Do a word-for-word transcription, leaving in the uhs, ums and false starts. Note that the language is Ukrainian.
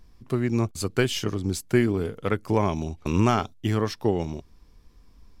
Відповідно, за те, що розмістили рекламу на іграшковому